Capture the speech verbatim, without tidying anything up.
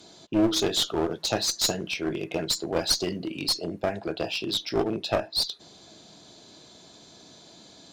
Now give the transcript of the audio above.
He also scored a Test century against the West Indies in Bangladesh's drawing Test.